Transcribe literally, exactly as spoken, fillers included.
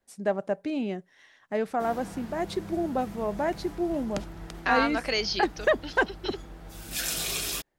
assim, dava tapinha. Aí eu falava assim, bate bumba, avó, bate bumba. Ah, aí... não acredito.